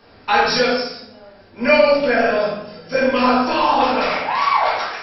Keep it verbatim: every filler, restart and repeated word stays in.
I just know better than my father.